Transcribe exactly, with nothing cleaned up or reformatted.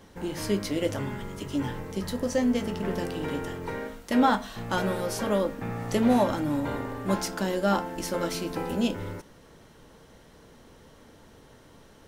スイッチを入れたままにできないで、直前でできるだけ入れたいで、まああのソロでもあの持ち替えが忙しい時に